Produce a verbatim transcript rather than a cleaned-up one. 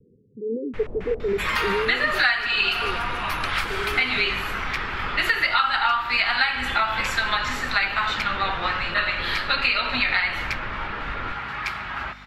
This is Flaky. Anyways, this is the other outfit. I like this outfit so much. This is like Fashion Nova one. Okay, open your eyes.